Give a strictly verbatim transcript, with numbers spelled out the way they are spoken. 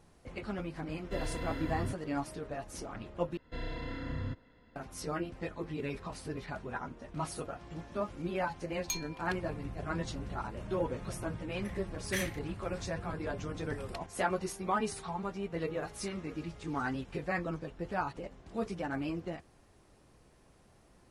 economicamente la sopravvivenza delle nostre operazioni, operazioni per coprire il costo del carburante, ma soprattutto mira a tenerci lontani dal Mediterraneo centrale, dove costantemente persone in pericolo cercano di raggiungere l'Europa. Siamo testimoni scomodi delle violazioni dei diritti umani che vengono perpetrate quotidianamente